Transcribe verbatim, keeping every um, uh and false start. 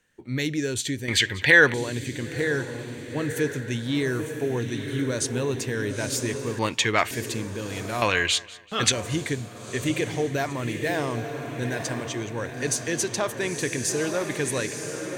maybe those two things are comparable. And if you compare one-fifth of the year for the U S military, that's the equivalent to about fifteen billion dollars. Huh. And so if he could if he could hold that money down, then that's how much he was worth. It's it's a tough thing to consider, though, because, like,